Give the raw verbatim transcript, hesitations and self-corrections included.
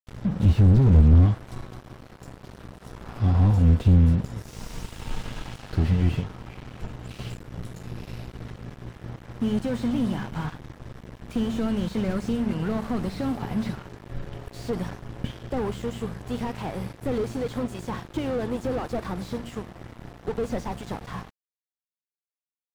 以前有这个人吗？好，我们进主线剧情。你就是莉亚吧？听说你是流星陨落后的生还者。是的，但我叔叔迪卡凯恩在流星的冲击下坠入了那间老教堂的深处，我本想下去找他。